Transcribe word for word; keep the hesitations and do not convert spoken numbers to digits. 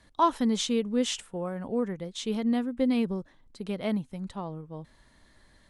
Often as she had wished for and ordered it, she had never been able to get anything tolerable.